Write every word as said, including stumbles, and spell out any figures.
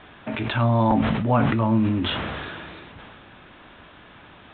guitar, white blonde,